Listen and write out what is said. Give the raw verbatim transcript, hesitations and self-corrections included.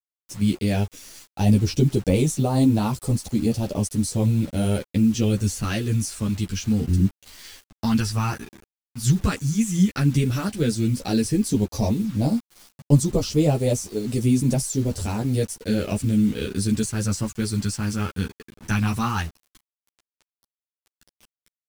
wie er eine bestimmte Bassline nachkonstruiert hat aus dem Song äh, Enjoy the Silence von Depeche Mode. Mhm. Und das war super easy, an dem Hardware-Synth alles hinzubekommen, ne? Und super schwer wäre es äh, gewesen, das zu übertragen jetzt äh, auf einem äh, Synthesizer, Software-Synthesizer äh, deiner Wahl.